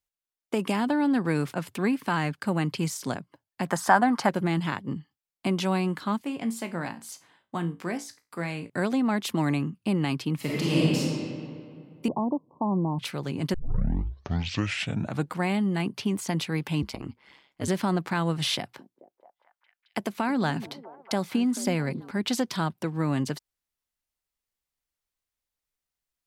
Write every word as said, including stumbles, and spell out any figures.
They gather on the roof of three five Coenties Slip at the southern tip of Manhattan, enjoying coffee and cigarettes one brisk, gray, early March morning in nineteen fifty-eight. The artist fell naturally into the position of a grand nineteenth century painting, as if on the prow of a ship. At the far left, Delphine Seyrig perches atop the ruins of